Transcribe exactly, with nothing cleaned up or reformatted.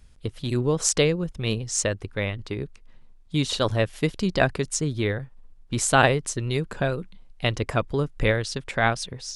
"If you will stay with me," said the Grand Duke, "you shall have fifty ducats a year, besides a new coat and a couple of pairs of trousers."